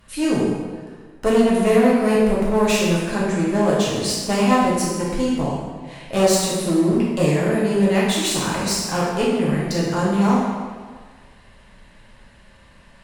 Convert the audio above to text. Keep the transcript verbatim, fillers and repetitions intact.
Few, but in a very great proportion of country villages, the habits of the people, as to food, air, and even exercise, are ignorant and unhealthy.